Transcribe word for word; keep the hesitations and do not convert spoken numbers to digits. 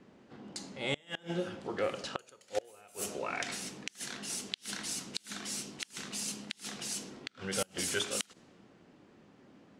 And we're going to touch up all that with black. And we're going to do just a